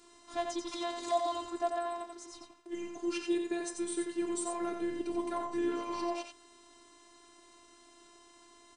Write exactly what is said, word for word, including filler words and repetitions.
Pratique qui a dans le coup d'attaque. Une couche qui déteste ce qui ressemble à de l'hydrocarbure.